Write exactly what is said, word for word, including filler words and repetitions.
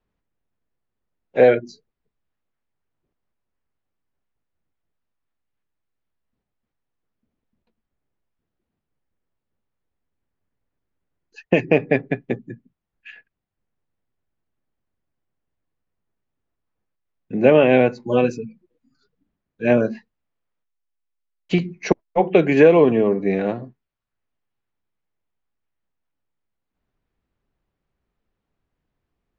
Evet. Değil mi? Evet, maalesef. Evet. Ki çok, çok da güzel oynuyordu ya.